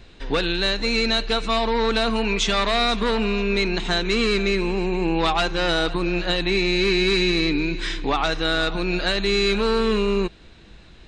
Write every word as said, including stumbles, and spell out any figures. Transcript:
والذين كفروا لهم شراب من حميم وعذاب أليم وعذاب أليم